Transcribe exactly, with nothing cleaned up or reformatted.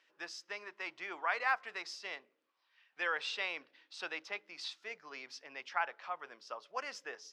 this thing that they do right after they sin. They're ashamed, so they take these fig leaves and they try to cover themselves. What is this?